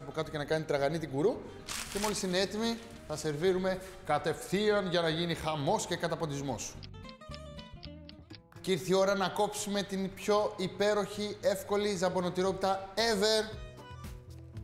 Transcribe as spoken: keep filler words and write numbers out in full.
από κάτω και να κάνει τραγανή την κουρού. Και μόλις είναι έτοιμη, θα σερβίρουμε κατευθείαν για να γίνει χαμός και καταποντισμός. Και ήρθε η ώρα να κόψουμε την πιο υπέροχη, εύκολη ζαμπονοτυρόπιτα ever.